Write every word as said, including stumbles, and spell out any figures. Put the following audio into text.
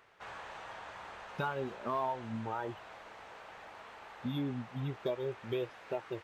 That is, oh my. You, you gotta miss, that's a